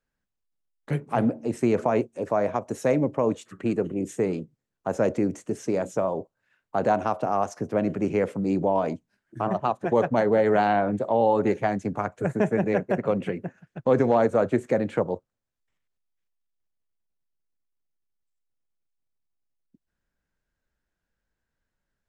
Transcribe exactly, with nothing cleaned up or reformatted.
Okay. I'm, you see, if I if I have the same approach to P W C as I do to the C S O, I then have to ask, is there anybody here from E Y? And I'll have to work my way around all the accounting practices in the, in the country. Otherwise, I'll just get in trouble.